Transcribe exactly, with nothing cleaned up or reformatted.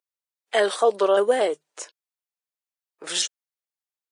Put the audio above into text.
الخضروات.